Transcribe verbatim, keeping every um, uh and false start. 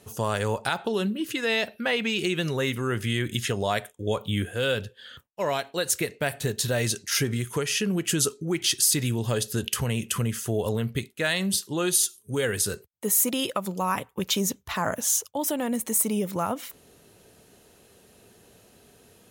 or Apple, and if you're there, maybe even leave a review if you like what you heard. All right, let's get back to today's trivia question, which was which city will host the twenty twenty-four Olympic Games? Luce, where is it? The City of Light, which is Paris, also known as the City of Love.